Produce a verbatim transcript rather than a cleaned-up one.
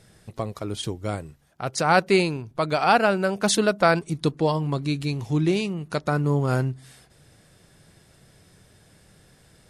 pangkalusugan. At sa ating pag-aaral ng kasulatan, ito po ang magiging huling katanungan